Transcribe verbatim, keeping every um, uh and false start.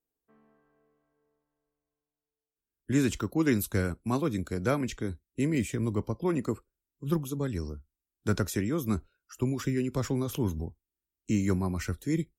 Лизочка Кудринская, молоденькая дамочка, имеющая много поклонников, вдруг заболела. Да так серьезно, что муж ее не пошел на службу. И ее мамаша в Тверь